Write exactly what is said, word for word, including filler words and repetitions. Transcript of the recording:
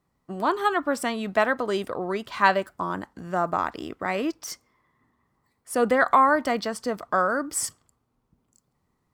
one hundred percent you better believe wreak havoc on the body, right? So there are digestive herbs